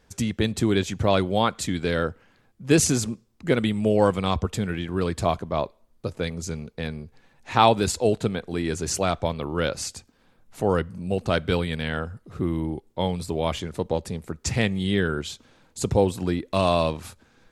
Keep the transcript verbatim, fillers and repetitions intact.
deep into it as you probably want to there. This is going to be more of an opportunity to really talk about the things and, and how this ultimately is a slap on the wrist for a multi-billionaire who owns the Washington football team for ten years, supposedly, of